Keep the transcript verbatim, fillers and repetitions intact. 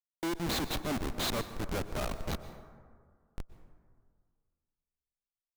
eighty-six hundred sub projectiles.